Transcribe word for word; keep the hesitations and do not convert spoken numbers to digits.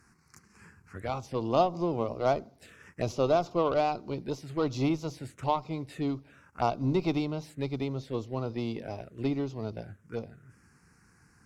For God so loved the world, right? And so that's where we're at. We, this is where Jesus is talking to uh, Nicodemus. Nicodemus was one of the uh, leaders, one of the, the